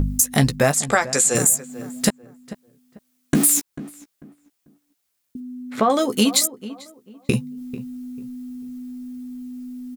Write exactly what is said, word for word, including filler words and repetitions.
and best practices. Follow each